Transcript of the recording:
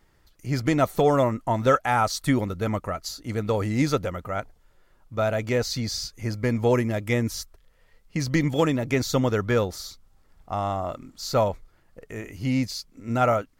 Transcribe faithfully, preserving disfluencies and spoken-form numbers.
he's been a thorn on, on their ass, too, on the Democrats, even though he is a Democrat. But I guess he's he's been voting against he's been voting against some of their bills. Um, so he's not a